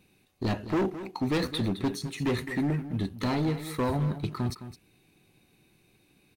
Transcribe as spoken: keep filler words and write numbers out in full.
La peau est couverte de petits tubercules de taille, forme et quantité.